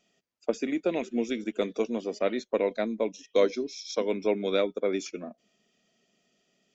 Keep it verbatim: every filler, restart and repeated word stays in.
Faciliten els músics i cantors necessaris per al cant dels gojos segons el model tradicional.